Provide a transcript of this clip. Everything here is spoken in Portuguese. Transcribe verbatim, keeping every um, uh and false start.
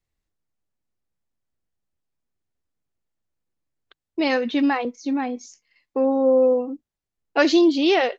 Meu, demais, demais. O... Hoje em dia,